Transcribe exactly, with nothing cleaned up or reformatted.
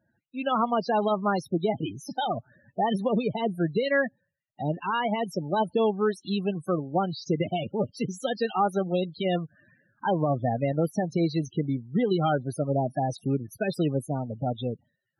You know how much I love my spaghetti. So that is what we had for dinner. And I had some leftovers even for lunch today, which is such an awesome win, Kim. I love that, man. Those temptations can be really hard for some of that fast food, especially if it's not on the budget.